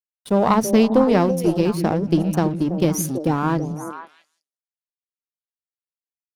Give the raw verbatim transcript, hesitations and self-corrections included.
做阿四都有自己想點就點嘅時間